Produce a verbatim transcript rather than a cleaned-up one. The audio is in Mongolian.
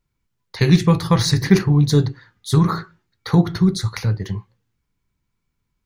Тэгж бодохоор сэтгэл хөвөнцөөд зүрх төг төг цохилоод ирнэ.